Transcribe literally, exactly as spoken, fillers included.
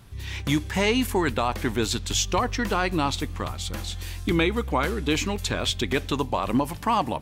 You pay for a doctor visit to start your diagnostic process. You may require additional tests to get to the bottom of a problem.